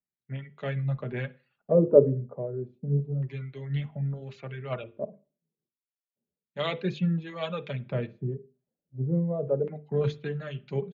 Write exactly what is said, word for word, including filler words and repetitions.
面会の中で、会うたびに変わる真珠の言動に翻弄される新。やがて真珠は新に対し、自分は誰も殺していないと